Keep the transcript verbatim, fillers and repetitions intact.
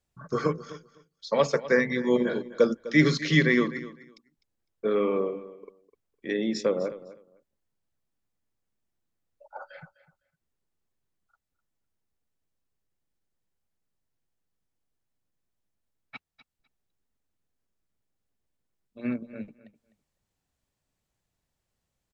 तो समझ सकते हैं कि वो गलती उसकी रही होगी। तो यही सब है। हम्म हम्म।